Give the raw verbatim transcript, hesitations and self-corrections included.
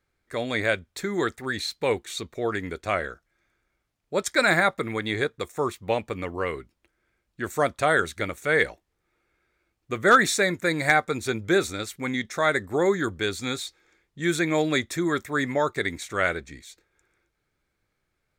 only had two or three spokes supporting the tire. What's going to happen when you hit the first bump in the road? Your front tire's going to fail. The very same thing happens in business when you try to grow your business using only two or three marketing strategies.